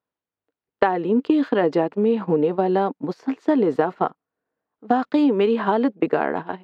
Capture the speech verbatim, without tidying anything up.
تعلیم کے اخراجات میں ہونے والا مسلسل اضافہ واقعی میری حالت بگاڑ رہا ہے۔